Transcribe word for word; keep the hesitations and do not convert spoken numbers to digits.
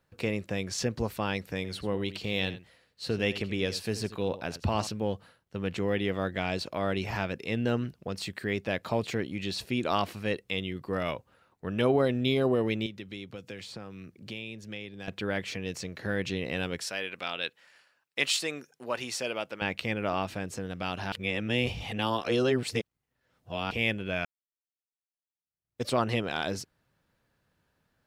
getting things, simplifying things where we can so they can be as physical as possible. The majority of our guys already have it in them. Once you create that culture, you just feed off of it and you grow. We're nowhere near where we need to be, but there's some gains made in that direction. It's encouraging, and I'm excited about it. Interesting what he said about the Matt Canada offense and about how Canada. It's on him as